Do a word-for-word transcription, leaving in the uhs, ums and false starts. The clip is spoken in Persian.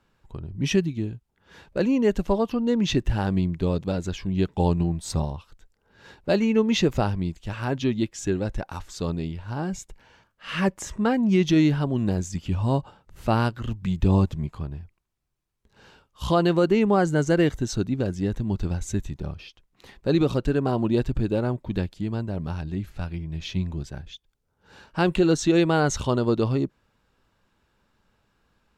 کنه. میشه دیگه. ولی این اتفاقات رو نمیشه تعمیم داد و ازشون یه قانون ساخت. ولی اینو میشه فهمید که هر جا یک ثروت افسانه‌ای هست حتما یه جایی همون نزدیکی ها فقر بیداد میکنه. خانواده ما از نظر اقتصادی وضعیت متوسطی داشت، ولی به خاطر مأموریت پدرم کودکی من در محله فقیرنشین گذشت. همکلاسی‌های من از خانواده‌های